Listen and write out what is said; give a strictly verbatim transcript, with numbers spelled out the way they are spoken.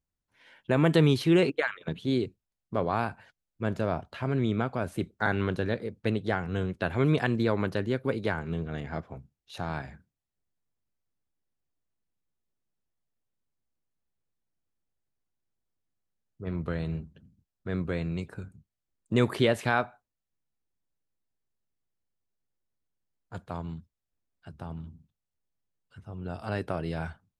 แล้วมันจะมีชื่อเรียกอีกอย่างหนึ่งนะพี่แบบว่ามันจะแบบถ้ามันมีมากกว่าสิบอันมันจะเรียกเป็นอีกอย่างหนึ่งแต่ถ้ามันมีอันเดียวมันจะเรียกว่าอีกอย่างหนึ่งอะไรครับผมใช่เมมเบรนเมมเบรนนี่คือนิวเคลียสครับอะตอมอะตอมอะตอมแล้วอะไรต่อดีอะ